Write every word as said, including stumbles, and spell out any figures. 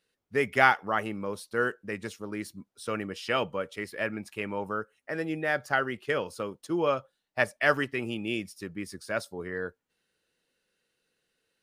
They got Raheem Mostert. They just released Sony Michel, but Chase Edmonds came over, and then you nab Tyreek Hill. So Tua has everything he needs to be successful here.